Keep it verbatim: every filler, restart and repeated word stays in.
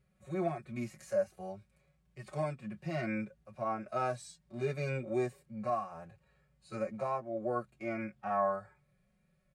If we want to be successful, it's going to depend upon us living with God so that God will work in our